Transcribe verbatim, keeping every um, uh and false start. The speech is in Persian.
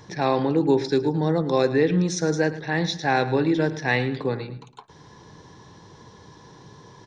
تعامل و گفتگو ما را قادر می‌سازد پنج تحولی را تعیین کنیم.